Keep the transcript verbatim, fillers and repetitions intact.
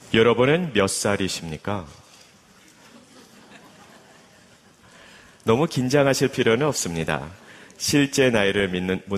여러분은 몇 살이십니까? 너무 긴장하실 필요는 없습니다. 실제 나이를 묻는,